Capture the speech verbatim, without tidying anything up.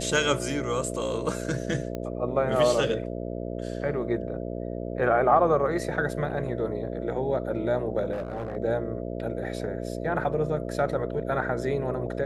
شغف زيرو يا اسطى. الله مفيش ينور شغف. عليك. حلو جدا. العرض الرئيسي حاجة اسمها أنهيدونيا، اللي هو اللامبالاة أو انعدام الإحساس. يعني حضرتك ساعات لما تقول أنا حزين وأنا مكتئب